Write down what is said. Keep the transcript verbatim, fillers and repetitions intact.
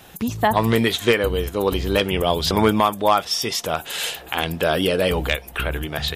Ibiza. I'm in this villa with all these Lemmy rolls. I'm with my wife's sister, and uh, yeah, they all get incredibly messy.